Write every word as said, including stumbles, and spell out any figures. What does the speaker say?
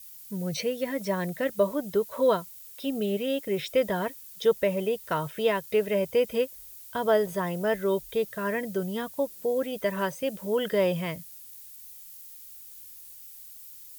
मुझे यह जानकर बहुत दुख हुआ कि मेरे एक रिश्तेदार जो पहले काफी एक्टिव रहते थे, अब अल्जाइमर रोग के कारण दुनिया को पूरी तरह से भूल गए हैं।